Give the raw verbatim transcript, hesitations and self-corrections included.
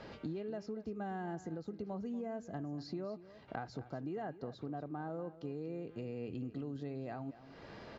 Y en las últimas, en los últimos días anunció a sus candidatos, un armado que eh, incluye a un